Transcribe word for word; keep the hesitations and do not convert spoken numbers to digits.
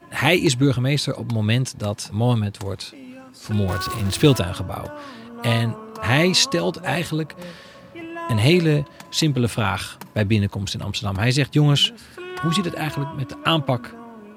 Hij is burgemeester op het moment dat Mohammed wordt vermoord in het speeltuingebouw. En hij stelt eigenlijk een hele simpele vraag bij binnenkomst in Amsterdam. Hij zegt, jongens, hoe zit het eigenlijk met de aanpak